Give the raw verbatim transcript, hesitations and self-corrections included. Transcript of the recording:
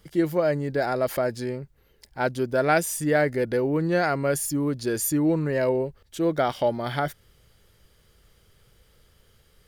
vɔ enyi ɖe alafa dzi. Adzodala sia geɖewo nye ame siwo dze si wo nɔewo tso gaxɔ me hafi